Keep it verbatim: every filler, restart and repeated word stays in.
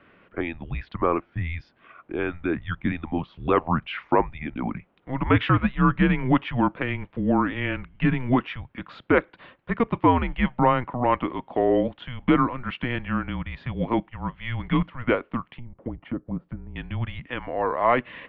paying the least amount of fees, and that you're getting the most leverage from the annuity. Well, to make sure that you're getting what you are paying for and getting what you expect, pick up the phone and give Brian Caranta a call to better understand your annuities. He will help you review and go through that thirteen-point checklist in the Annuity M R I.